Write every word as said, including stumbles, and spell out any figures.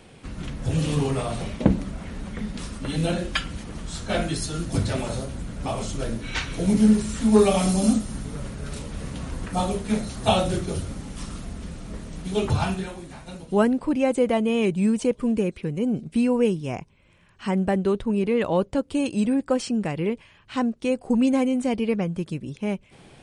공중으로 올라가서 옛날에 스칸디스는 곧장 와서 막을 수가 있는데 공중으로 휙 올라가는 거는 막을 게 사람들 게 없어요. 이걸 반대하고 약간 원코리아 재단의 류재풍 대표는 브이오에이에 한반도 통일을 어떻게 이룰 것인가를 함께 고민하는 자리를 만들기 위해